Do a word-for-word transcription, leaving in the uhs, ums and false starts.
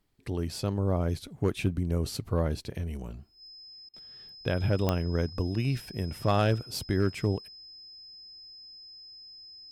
summarized what should be no surprise to anyone. That headline read, "Belief in Five Spiritual